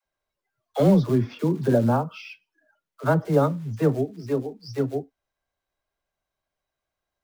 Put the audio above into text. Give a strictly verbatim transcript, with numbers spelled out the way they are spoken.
onze rue Fiot de la Marche, vingt et un zéro zéro zéro